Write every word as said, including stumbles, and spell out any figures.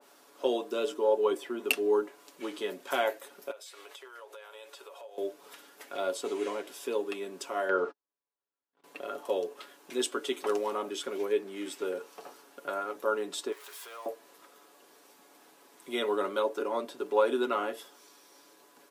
hole does go all the way through the board, we can pack uh, some material down into the hole uh, so that we don't have to fill the entire uh, hole. In this particular one, I'm just going to go ahead and use the uh, burn-in stick to fill. Again, we're going to melt it onto the blade of the knife.